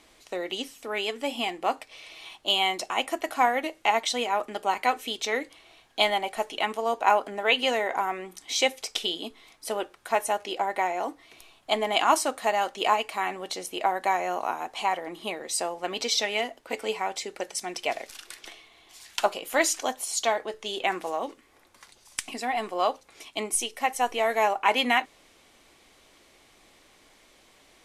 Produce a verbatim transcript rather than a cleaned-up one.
thirty-three of the handbook, and I cut the card actually out in the blackout feature, and then I cut the envelope out in the regular um, shift key, so it cuts out the Argyle, and then I also cut out the icon, which is the Argyle uh, pattern here. So let me just show you quickly how to put this one together. Okay, first let's start with the envelope. Here's our envelope, and see, it cuts out the Argyle. I did not